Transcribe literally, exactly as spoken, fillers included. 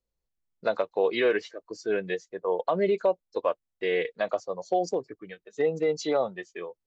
なんかこう、いろいろ比較するんですけど、アメリカとかって、なんかその放送局によって全然違うんですよ。